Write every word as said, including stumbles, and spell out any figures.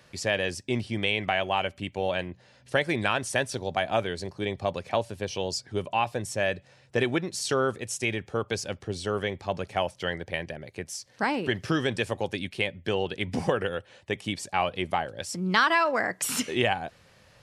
you said, as inhumane by a lot of people and frankly nonsensical by others, including public health officials who have often said that it wouldn't serve its stated purpose of preserving public health during the pandemic. It's right. been proven difficult that you can't build a border that keeps out a virus. Not how it works. Yeah.